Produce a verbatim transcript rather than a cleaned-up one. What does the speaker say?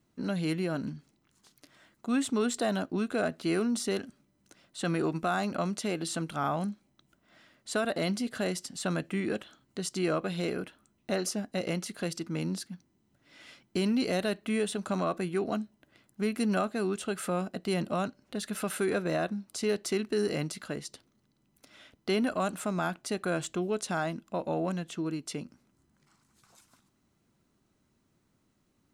og Helligånden. Guds modstander udgør djævlen selv, som i åbenbaringen omtales som dragen. Så er der Antikrist, som er dyret, der stiger op af havet, altså er Antikrist et menneske. Endelig er der et dyr, som kommer op af jorden, hvilket nok er udtryk for, at det er en ånd, der skal forføre verden til at tilbede Antikrist. Denne ånd får magt til at gøre store tegn og overnaturlige ting.